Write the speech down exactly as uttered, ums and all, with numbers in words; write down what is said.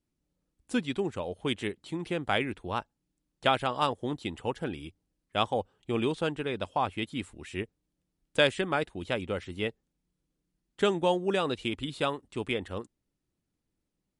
自己动手绘制青天白日图案，加上暗红锦绸衬里，然后用硫酸之类的化学剂腐蚀，再深埋土下一段时间，正光乌亮的铁皮箱就变成